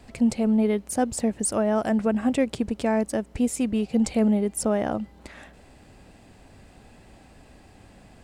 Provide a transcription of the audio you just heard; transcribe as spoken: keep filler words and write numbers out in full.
contaminated subsurface oil and one hundred cubic yards of P C B contaminated soil.